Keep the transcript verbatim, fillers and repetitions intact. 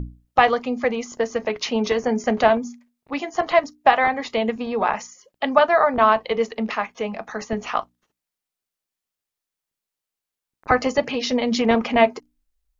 By looking for these specific changes and symptoms, we can sometimes better understand a V U S and whether or not it is impacting a person's health. Participation in Genome Connect